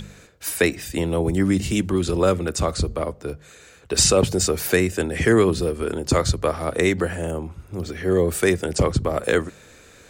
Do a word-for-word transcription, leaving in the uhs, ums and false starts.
faith. You know, when you read Hebrews eleven, it talks about the the substance of faith and the heroes of it. And it talks about how Abraham was a hero of faith. And it talks about every